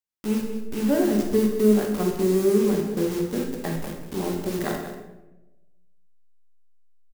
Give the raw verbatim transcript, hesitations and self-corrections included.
Even I still feel like continuing my services as a mountain guide.